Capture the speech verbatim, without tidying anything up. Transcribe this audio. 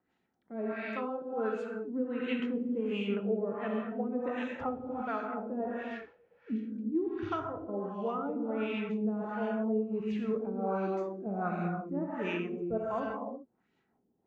I thought was really interesting, or and wanted to talk about is that you cover a wide range, not only throughout um, decades, but also